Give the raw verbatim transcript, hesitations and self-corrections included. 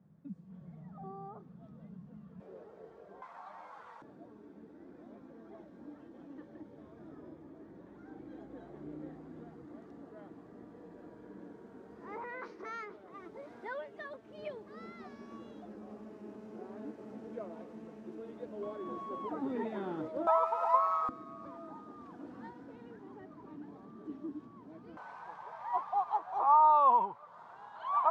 That was so cute! You'll be alright. Just when you get in the water, you'll still oh, yeah. Oh!